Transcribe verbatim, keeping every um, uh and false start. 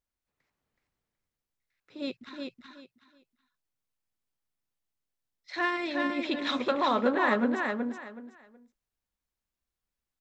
พี่พี่ใช่มันมีพลิกล็อกตลอดมันไหนมันไหนมัน